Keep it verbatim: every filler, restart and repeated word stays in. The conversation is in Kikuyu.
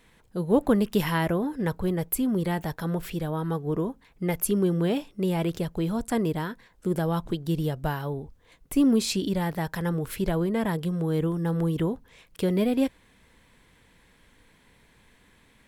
Gũkũ nĩ kĩharo na kwĩna timu irathaka mũbira wa magũrũ na timu ĩmwe nĩ yarĩkia kwĩhotanĩra thutha wa kũingĩria mbaũ. Timu ici irathaka na mũbira wĩna rangi mwerũ na mũirũ, kĩonereria